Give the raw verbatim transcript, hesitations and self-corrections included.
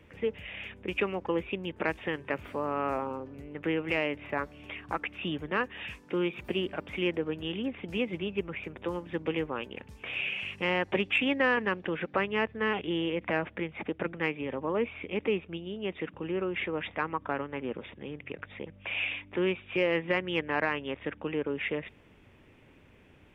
причем около семь процентов выявляется активно, то есть при обследовании лиц без видимых симптомов заболевания. Причина нам тоже понятна, и это, в принципе, прогнозировалось, это изменение циркулирующего штамма коронавирусной инфекции. То есть замена ранее циркулирующего